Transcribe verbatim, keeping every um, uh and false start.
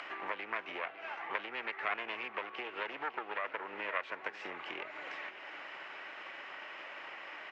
वलीमा दिया। वलीमे में खाने नहीं बल्कि गरीबों को बुलाकर उनमें राशन तकसीम किए।